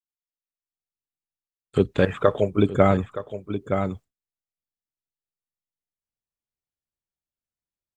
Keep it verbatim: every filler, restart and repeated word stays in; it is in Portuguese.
Puta, aí fica complicado, fica complicado.